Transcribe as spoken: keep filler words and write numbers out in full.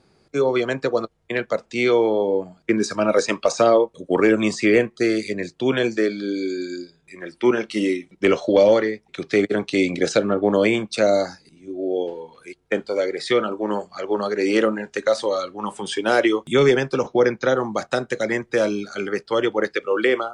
Obviamente cuando termina el partido, fin de semana recién pasado, ocurrieron incidentes en el túnel del, en el túnel que, de los jugadores, que ustedes vieron que ingresaron algunos hinchas y hubo intentos de agresión, algunos, algunos agredieron en este caso a algunos funcionarios y obviamente los jugadores entraron bastante calientes al, al vestuario por este problema.